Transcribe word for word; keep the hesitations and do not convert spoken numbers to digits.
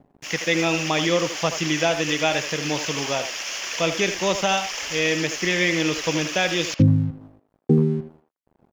que tengan mayor facilidad de llegar a este hermoso lugar. Cualquier cosa, eh, me escriben en los comentarios.